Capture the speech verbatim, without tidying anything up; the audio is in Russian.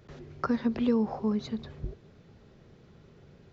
корабли уходят